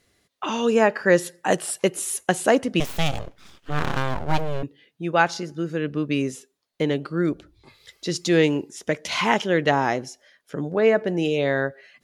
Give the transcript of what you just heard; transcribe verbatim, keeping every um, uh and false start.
Oh yeah, Chris, it's it's a sight to be seen. Uh, when you watch these blue-footed boobies in a group, just doing spectacular dives from way up in the air,